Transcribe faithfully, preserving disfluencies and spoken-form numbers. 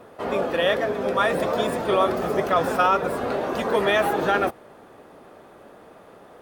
Entrega com mais de quinze quilômetros de calçadas que começam já na